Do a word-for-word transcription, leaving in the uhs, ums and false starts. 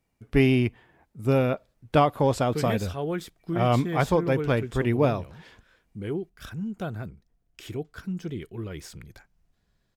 be the dark horse outsider. Um, I thought they played pretty well. 매우 간단한 기록 한 줄이 올라 있습니다.